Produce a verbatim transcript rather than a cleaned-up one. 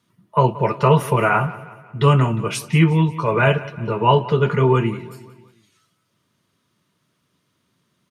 El portal forà dóna a un vestíbul cobert de volta de creueria.